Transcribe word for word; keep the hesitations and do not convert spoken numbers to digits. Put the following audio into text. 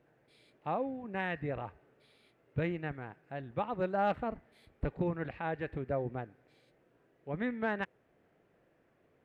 أو نادرة، بينما البعض الآخر تكون الحاجة دوما. ومما